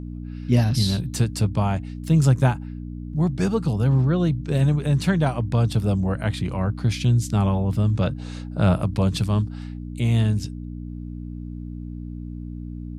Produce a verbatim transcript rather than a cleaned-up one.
Yes. You know, to, to buy things like that were biblical. They were really, and it, and it turned out a bunch of them were actually are Christians, not all of them, but uh, a bunch of them. And